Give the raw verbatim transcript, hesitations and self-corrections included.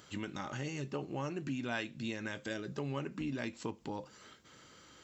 argument that, hey, I don't want to be like the N F L, I don't want to be like football.